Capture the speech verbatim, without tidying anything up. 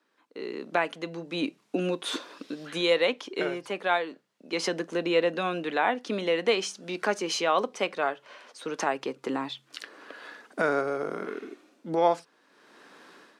e, belki de bu bir umut diyerek evet. e, tekrar yaşadıkları yere döndüler. Kimileri de eş, birkaç eşya alıp tekrar Sur'u terk ettiler. Ee, bu hafta